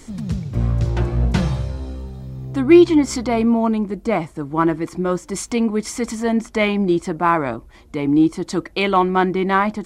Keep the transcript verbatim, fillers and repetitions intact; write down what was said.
The region is today mourning the death of one of its most distinguished citizens, Dame Nita Barrow. Dame Nita took ill on Monday night at